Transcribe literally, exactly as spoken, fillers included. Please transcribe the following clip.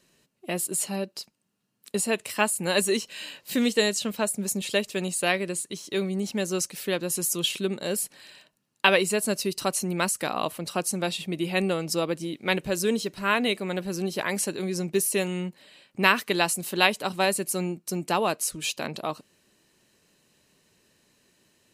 Ja, es ist halt, ist halt krass, ne? Also ich fühle mich dann jetzt schon fast ein bisschen schlecht, wenn ich sage, dass ich irgendwie nicht mehr so das Gefühl habe, dass es so schlimm ist. Aber ich setze natürlich trotzdem die Maske auf und trotzdem wasche ich mir die Hände und so. Aber die meine persönliche Panik und meine persönliche Angst hat irgendwie so ein bisschen nachgelassen. Vielleicht auch, weil es jetzt so ein, so ein Dauerzustand auch